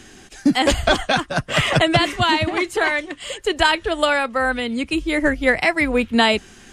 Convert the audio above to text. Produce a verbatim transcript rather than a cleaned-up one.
And that's why we turn to Doctor Laura Berman. You can hear her here every weeknight